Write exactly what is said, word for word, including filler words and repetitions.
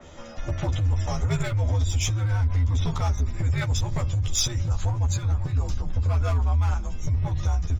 opportuno fare. Vedremo cosa succederà anche in questo caso, vedremo soprattutto se la formazione a Milotto potrà dare una mano importante